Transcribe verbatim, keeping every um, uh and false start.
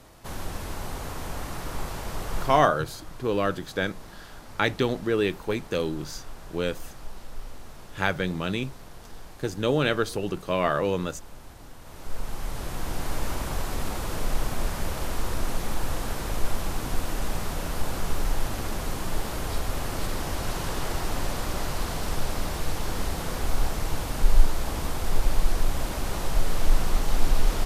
cars to a large extent, I don't really equate those with having money, because no one ever sold a car. Oh, unless